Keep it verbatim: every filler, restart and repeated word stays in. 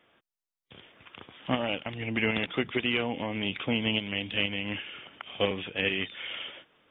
Alright, I'm going to be doing a quick video on the cleaning and maintaining of a